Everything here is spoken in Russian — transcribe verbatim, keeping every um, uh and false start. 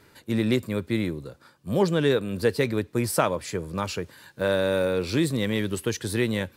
или летнего периода. Можно ли затягивать пояса вообще в нашей э, жизни, я имею в виду с точки зрения